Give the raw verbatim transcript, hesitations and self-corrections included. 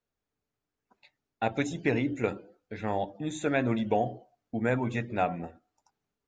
Un petit périple, genre une semaine au Liban, ou même au Vietnam.